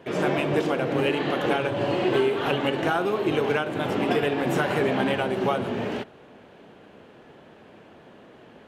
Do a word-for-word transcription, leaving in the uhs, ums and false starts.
Precisamente para poder impactar eh, al mercado y lograr transmitir el mensaje de manera adecuada.